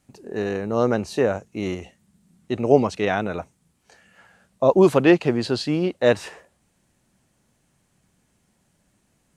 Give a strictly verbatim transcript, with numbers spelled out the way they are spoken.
øh, noget, man ser i, i den romerske jernalder. Og ud fra det kan vi så sige, at